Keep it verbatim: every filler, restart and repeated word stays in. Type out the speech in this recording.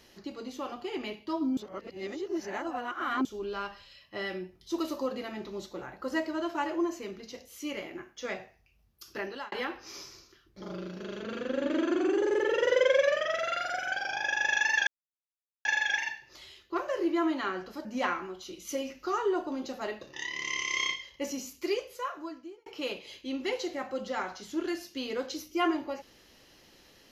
Il tipo di suono che emetto invece di sulla, ehm, su questo coordinamento muscolare. Cos'è che vado a fare? Una semplice sirena, cioè prendo l'aria in alto, diamoci, se il collo comincia a fare e si strizza, vuol dire che invece che appoggiarci sul respiro ci stiamo in qualche